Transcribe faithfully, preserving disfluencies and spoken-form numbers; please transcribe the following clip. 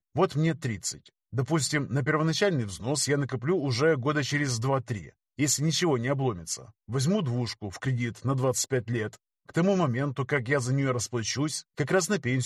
Вот мне тридцать. Допустим, на первоначальный взнос я накоплю уже года через два-три, если ничего не обломится. Возьму двушку в кредит на двадцать пять лет. К тому моменту, как я за нее расплачусь, как раз на пенсию